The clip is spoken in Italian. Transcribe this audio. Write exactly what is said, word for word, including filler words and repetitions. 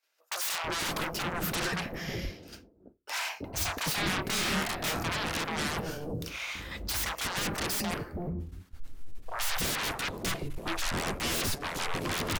Ci sentiamo alla prossima.